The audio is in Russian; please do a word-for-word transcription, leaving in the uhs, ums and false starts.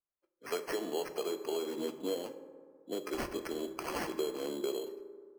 Затем во второй половине дня мы приступим к заседанию бюро.